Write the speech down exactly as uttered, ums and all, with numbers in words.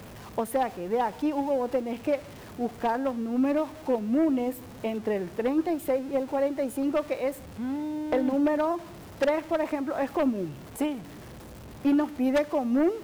O sea que de aquí, Hugo, vos tenés que buscar los números comunes entre el treinta y seis y el cuarenta y cinco, que es mm. el número tres, por ejemplo, es común. Sí. Y nos pide común